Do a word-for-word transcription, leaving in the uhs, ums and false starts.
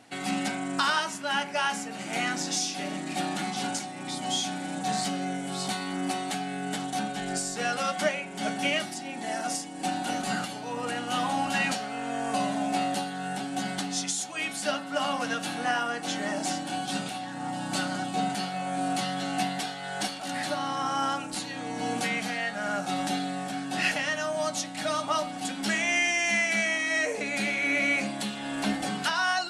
Eyes like ice and hands to shake. She takes what she deserves. Celebrate her emptiness in a cold and lonely room. She sweeps the floor with a flower dress. She cannot find the girl. Come to me, Hannah. Hannah, won't you come home to me? I